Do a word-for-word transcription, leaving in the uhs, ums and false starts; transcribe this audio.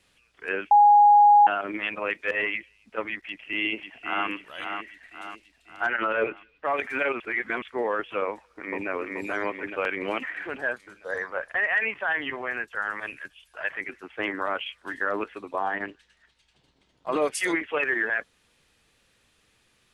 is uh, Mandalay Bay, W P T. Um, right. um, um, I don't know. That was probably because that was a good damn score. So I mean, that was I mean, the most exciting one. I would have to say. But any time you win a tournament, it's I think it's the same rush, regardless of the buy-in. Although a few weeks later, you're happy.